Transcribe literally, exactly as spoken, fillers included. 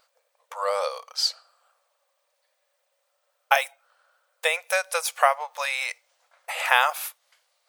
bros. I think that that's probably half